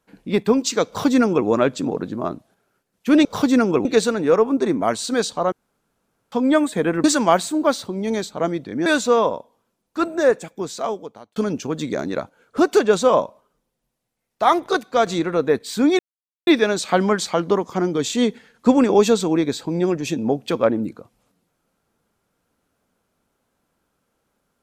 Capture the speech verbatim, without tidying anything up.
이게 덩치가 커지는 걸 원할지 모르지만 주님 커지는 걸 주님께서는 여러분들이 말씀의 사람, 성령 세례를 그래서 말씀과 성령의 사람이 되면 그래서 끝내 자꾸 싸우고 다투는 조직이 아니라 흩어져서 땅끝까지 이르러되 증인이 되는 삶을 살도록 하는 것이 그분이 오셔서 우리에게 성령을 주신 목적 아닙니까?